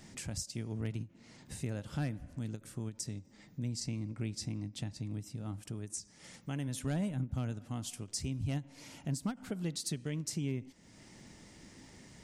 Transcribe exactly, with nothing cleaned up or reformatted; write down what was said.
trust you already feel at home. We look forward to meeting and greeting and chatting with you afterwards. My name is Ray. I'm part of the pastoral team here, and it's my privilege to bring to you